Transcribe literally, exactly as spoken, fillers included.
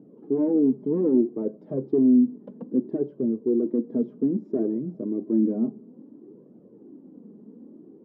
scroll through by touching the touchscreen. If we look at touchscreen settings, I'm going to bring up